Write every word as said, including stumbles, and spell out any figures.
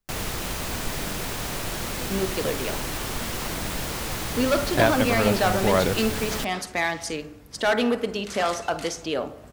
nuclear deal. We look to the Hungarian government to increase transparency, starting with the details of this deal.